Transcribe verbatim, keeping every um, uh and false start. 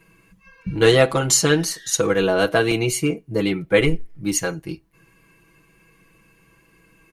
No hi ha consens sobre la data d'inici de l'Imperi Bizantí.